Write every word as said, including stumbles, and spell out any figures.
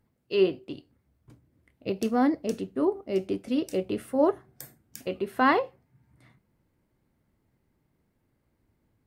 eighty, eighty-one, eighty-two, eighty-three, eighty-four, eighty-five,